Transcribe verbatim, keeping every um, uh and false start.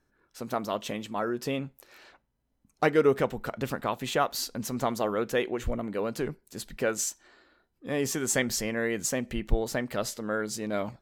Sometimes I'll change my routine. I go to a couple co- different coffee shops, and sometimes I'll rotate which one I'm going to, just because you know, you see the same scenery, the same people, same customers, you know.